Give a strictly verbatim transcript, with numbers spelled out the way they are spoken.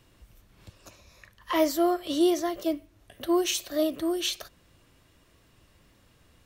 Also hier sagt ihr Durchdreh, Durchdreh.